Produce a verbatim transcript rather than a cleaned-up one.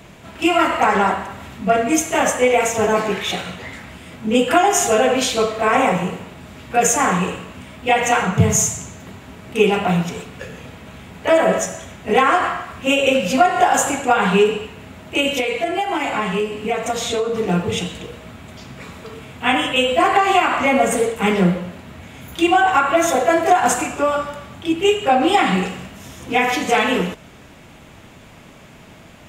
किंवा तालात बंदिस्त असलेल्या स्वरापेक्षा निखळ स्वरविश्व काय आहे, कसा आहे याचा अभ्यास केला पाहिजे. तरच राग हे एक जिवंत अस्तित्व आहे, ते चैतन्यमय आहे याचा शोध लागू शकतो. आणि एकदा का हे आपल्या नजरेत आलं की मग आपलं स्वतंत्र अस्तित्व किती कमी आहे याची जाणीव